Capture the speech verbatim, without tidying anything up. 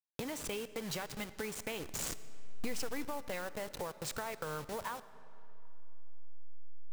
in a safe and judgment-free space. Your cerebral therapist or prescriber will out